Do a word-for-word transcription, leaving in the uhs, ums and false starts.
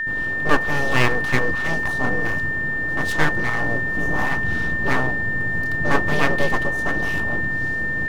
เราพยายามทำให้คนเขาชอบเราหรือว่าเราเราพยายามดีกับทุกคนแล้ว